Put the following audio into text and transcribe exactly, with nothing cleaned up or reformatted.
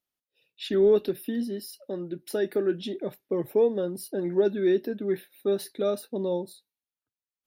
She wrote a thesis on the psychology of performance and graduated with first-class honors.